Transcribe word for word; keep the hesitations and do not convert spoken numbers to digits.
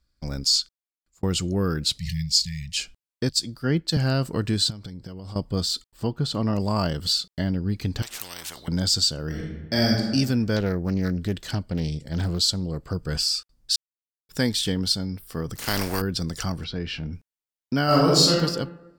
for his words behind stage. It's great to have or do something that will help us focus on our lives and recontextualize it when necessary. And even better when you're in good company and have a similar purpose. So, thanks, Jameson, for the kind words and the conversation. Now, let's start this episode.